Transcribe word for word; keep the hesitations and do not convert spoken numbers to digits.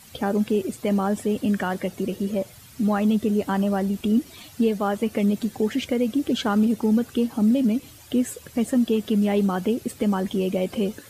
हथियारों के इस्तेमाल से इनकार करती रही है। मुआयने के लिए आने वाली टीम ये वाज़ेह करने की कोशिश करेगी कि शामी हुकूमत के हमले में किस किस्म के कीमियाई मादे इस्तेमाल किए गए थे।